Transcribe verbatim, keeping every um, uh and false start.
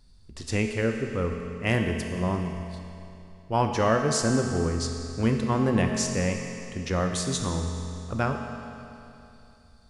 to take care of the boat and its belongings. While Jarvis and the boys went on the next day to Jarvis's home, about